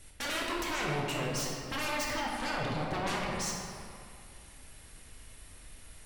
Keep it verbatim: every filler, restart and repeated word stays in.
And I can tell you, Joyce, that I was confounded at the letters.